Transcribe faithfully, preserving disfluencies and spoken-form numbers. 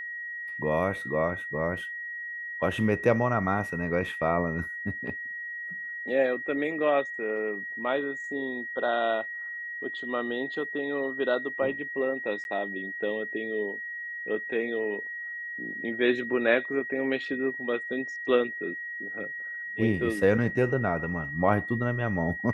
Gosto, gosto, gosto. Gosto de meter a mão na massa, né? Gosto de fala, né? É, eu também gosto, mas assim, pra ultimamente eu tenho virado pai de plantas, sabe? Então eu tenho eu tenho em vez de bonecos, eu tenho mexido com bastantes plantas. Ih, isso aí eu Muitos. não entendo nada, mano. Morre tudo na minha mão.